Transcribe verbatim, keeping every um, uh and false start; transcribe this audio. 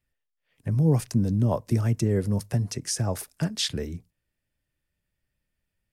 Now, more often than not, the idea of an authentic self actually